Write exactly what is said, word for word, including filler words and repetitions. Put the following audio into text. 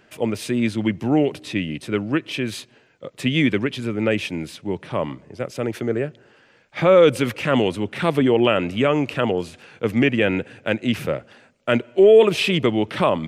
on the seas will be brought to you. To the riches, to you, the riches of the nations will come. Is that sounding familiar? Herds of camels will cover your land, young camels of Midian and Ephah. And all of Sheba will come,